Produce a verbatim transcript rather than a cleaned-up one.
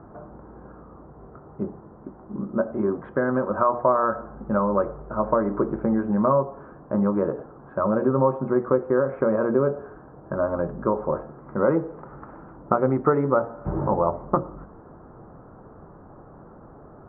You, you experiment with how far, you know, like how far you put your fingers in your mouth, and you'll get it. So I'm going to do the motions really quick here, show you how to do it, and I'm going to go for it. You ready? Not going to be pretty, but oh well.